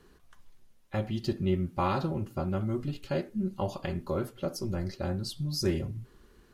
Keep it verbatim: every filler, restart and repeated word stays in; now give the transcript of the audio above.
Er bietet neben Bade- und Wandermöglichkeiten auch einen Golfplatz und ein kleines Museum.